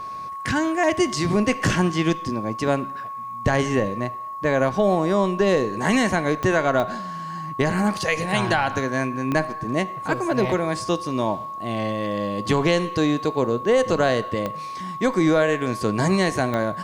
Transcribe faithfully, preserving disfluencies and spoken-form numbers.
考えて自分で感じるっていうのが一番大事だよね。だから本を読んで何々さんが言ってたからやらなくちゃいけないんだとかじゃなくてね、あくまでもこれが一つの、えー、助言というところで捉えて、よく言われるんですよ。何々さんが